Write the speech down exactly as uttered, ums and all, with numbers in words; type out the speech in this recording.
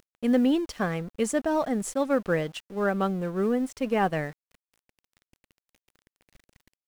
In the meantime, Isabel and Silverbridge were among the ruins together.